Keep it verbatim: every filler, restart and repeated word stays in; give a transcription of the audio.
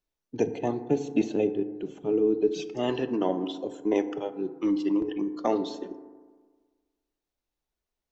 The campus decided to follow the standard norms of Nepal Engineering Council.